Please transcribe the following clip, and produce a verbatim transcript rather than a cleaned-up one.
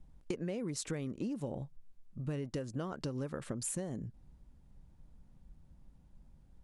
It may restrain evil, but it does not deliver from sin.